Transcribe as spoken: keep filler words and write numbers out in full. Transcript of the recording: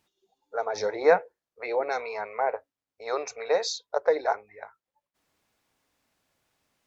La majoria viuen a Myanmar i uns milers a Tailàndia.